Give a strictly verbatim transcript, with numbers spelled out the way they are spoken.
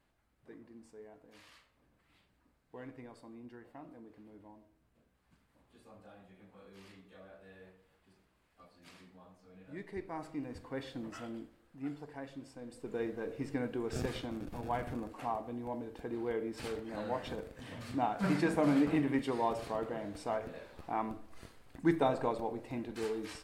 that you didn't see out there? Or anything else on the injury front, then we can move on. Just on danger completely, will he go out there, just obviously the big one, so we need to... You keep asking these questions, and the implication seems to be that he's going to do a session away from the club, and you want me to tell you where it is so you can go watch it. No, he's just on an individualised program. So um, with those guys, what we tend to do is